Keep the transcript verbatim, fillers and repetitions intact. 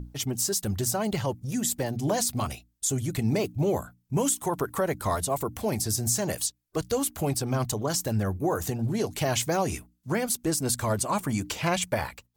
management system designed to help you spend less money so you can make more. Most corporate credit cards offer points as incentives, but those points amount to less than their worth in real cash value. Ramps Business Cards offer you cash back